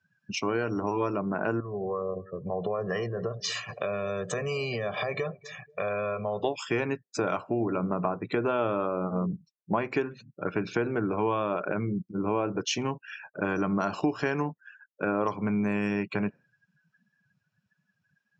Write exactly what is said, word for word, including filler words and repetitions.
شوية اللي هو لما قال له آه، موضوع العيلة ده. آه تاني حاجة، آه موضوع خيانة أخوه لما بعد كده آه، مايكل في الفيلم اللي هو ام اللي هو الباتشينو، آه لما أخوه خانه، آه رغم إن كانت